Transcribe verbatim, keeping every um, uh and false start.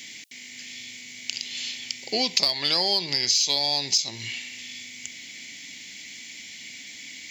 утомленные солнцем.